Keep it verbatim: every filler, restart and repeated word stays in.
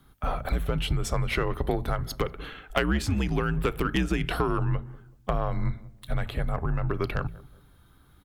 uh, and I've mentioned this on the show a couple of times, but I recently learned that there is a term, um, and I cannot remember the term.